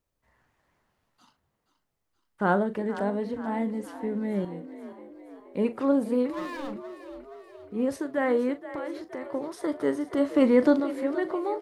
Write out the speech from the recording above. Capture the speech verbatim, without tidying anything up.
Falam que ele tava demais nesse filme aí. Inclusive, isso daí pode ter com certeza interferido no filme como um